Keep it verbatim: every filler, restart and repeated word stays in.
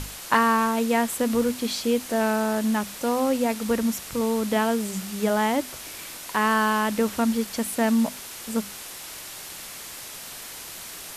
A já se budu těšit na to, jak budeme spolu dál sdílet a doufám, že časem za